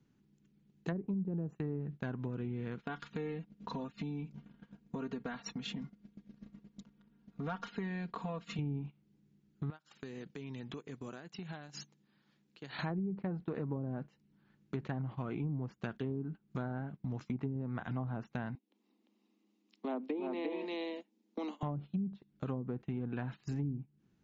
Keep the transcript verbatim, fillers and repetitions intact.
در این جلسه درباره وقف کافی وارد بحث میشیم. وقف کافی وقف بین دو عبارتی هست که هر یک از دو عبارت به تنهایی مستقل و مفید معنا هستند و بین, و بین اونها هیچ رابطه لفظی